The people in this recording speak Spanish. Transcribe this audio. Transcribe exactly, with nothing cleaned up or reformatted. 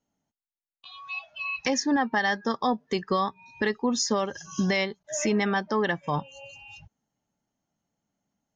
Es un aparato óptico precursor del cinematógrafo.